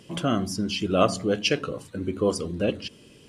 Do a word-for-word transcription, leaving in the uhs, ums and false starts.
Time since she last read Chekhov, and because of that